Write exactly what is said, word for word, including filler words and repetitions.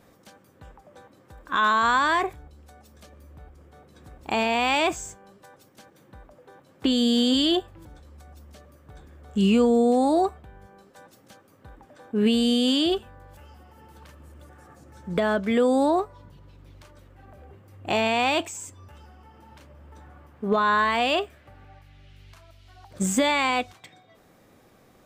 R S T U V W X Y Z.